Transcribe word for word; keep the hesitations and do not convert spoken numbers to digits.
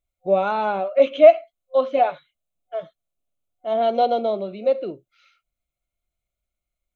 Wow, es que, o sea, ah, ajá, no, no, no, no, dime tú.